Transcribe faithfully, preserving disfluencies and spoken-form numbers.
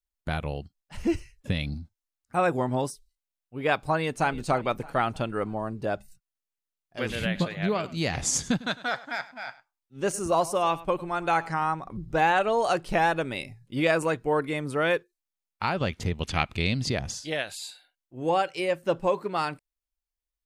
battle thing. I like wormholes. We got plenty of time to talk about the Crown Tundra more in depth. When it actually happens. Well, yes. This is also off Pokemon dot com. Battle Academy. You guys like board games, right? I like tabletop games, yes. Yes. What if the Pokemon